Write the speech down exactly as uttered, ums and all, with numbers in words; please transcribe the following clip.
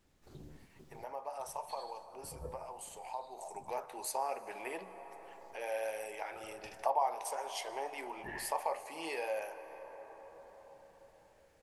انما بقى سفر واتبسط بقى والصحاب وخروجات وسهر بالليل، آه يعني طبعا الساحل الشمالي والسفر فيه آه